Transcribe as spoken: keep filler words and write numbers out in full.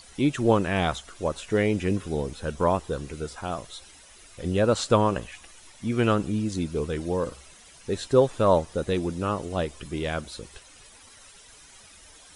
Each one asked what strange influence had brought them to this house, and yet astonished, even uneasy though they were, they still felt that they would not like to be absent.